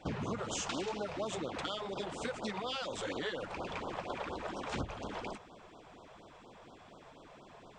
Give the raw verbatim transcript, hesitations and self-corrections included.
I could have sworn there wasn't a town within fifty miles of here.